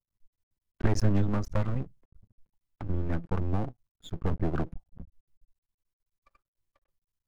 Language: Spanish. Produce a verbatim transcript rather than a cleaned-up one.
Tres años más tarde, Nina formó su propio grupo.